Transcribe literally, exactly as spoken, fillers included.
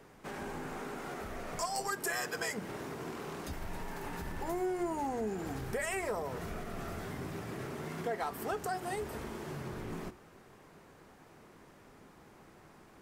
Oh, we're tandeming! Ooh, damn! Guy got flipped, I think?